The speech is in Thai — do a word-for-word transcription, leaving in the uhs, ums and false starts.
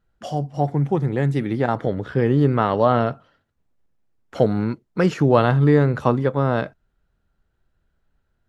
พอพอคุณพูดถึงเรื่องจิตวิทยาผมเคยได้ยินมาว่าผมไม่ชัวร์นะเรื่องเขาเรียกว่า